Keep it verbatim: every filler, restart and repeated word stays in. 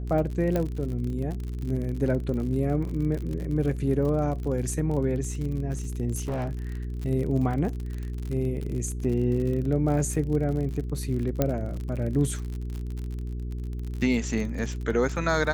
parte de la autonomía. De la autonomía me, me refiero a poderse mover sin asistencia eh, humana, eh, esté lo más seguramente posible para, para el uso. Sí, sí, es, pero es una gran